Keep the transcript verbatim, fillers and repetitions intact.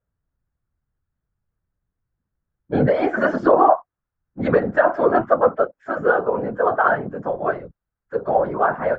你的意思是说，你们家做了这么多次社工，你这么大的一只宠物，这狗以外还有